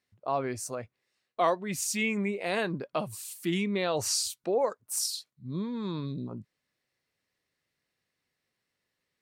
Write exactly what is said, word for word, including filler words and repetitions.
obviously. Are we seeing the end of female sports? Hmm.